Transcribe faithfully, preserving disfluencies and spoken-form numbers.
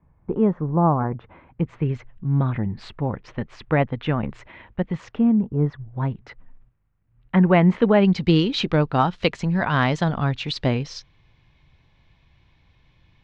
It is large. It's these modern sports that spread the joints, but the skin is white. "And when's the wedding to be?" she broke off, fixing her eyes on Archer's face.